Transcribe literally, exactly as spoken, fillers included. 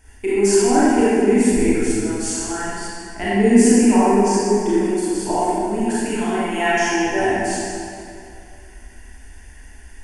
It was hard to get the newspapers in those times, and news of the articles and doings was often weeks behind the actual events.